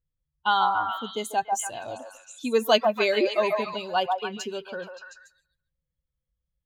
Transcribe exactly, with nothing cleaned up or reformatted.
um, for this episode. He was like very openly like into the curse.